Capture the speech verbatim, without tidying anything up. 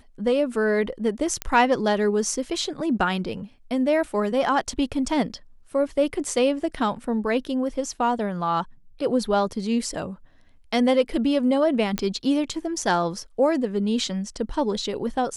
they averred that this private letter was sufficiently binding, and therefore they ought to be content, for if they could save the Count from breaking with his father-in-law, it was well to do so, and that it could be of no advantage either to themselves or the Venetians to publish it without